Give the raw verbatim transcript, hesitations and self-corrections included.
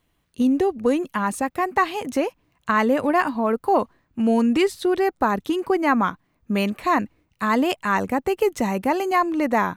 ᱤᱧ ᱫᱚ ᱵᱟᱹᱧ ᱟᱸᱥ ᱟᱠᱟᱱ ᱛᱟᱦᱮᱸᱜ ᱡᱮ ᱟᱞᱮ ᱚᱲᱟᱜ ᱦᱚᱲᱠᱚ ᱢᱚᱱᱫᱤᱨ ᱥᱩᱨ ᱨᱮ ᱯᱟᱨᱠᱤᱝ ᱠᱚ ᱧᱟᱢᱟ, ᱢᱮᱱᱠᱷᱟᱱ ᱟᱞᱮ ᱟᱞᱜᱟ ᱛᱮᱜᱮ ᱡᱟᱭᱜᱟ ᱞᱮ ᱧᱟᱢ ᱞᱮᱫᱟ ᱾